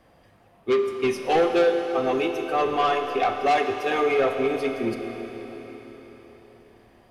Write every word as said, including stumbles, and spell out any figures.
With his ordered, analytical mind, he applied the theory of music to his